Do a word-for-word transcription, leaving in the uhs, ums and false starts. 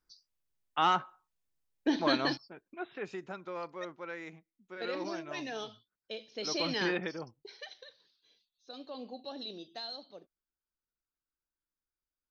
Ah, bueno, no sé si tanto va por, por ahí, pero, pero es bueno, muy bueno. Eh, se lo llena. Considero. Son con cupos limitados porque